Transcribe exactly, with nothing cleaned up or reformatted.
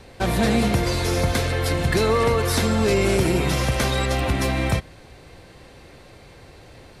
Go to